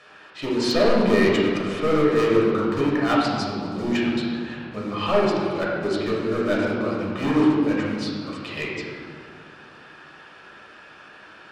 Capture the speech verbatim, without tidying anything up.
She was so engaged with the further aid of a complete absence of illusions, when the highest effect was given her method by the beautiful entrance of Kate.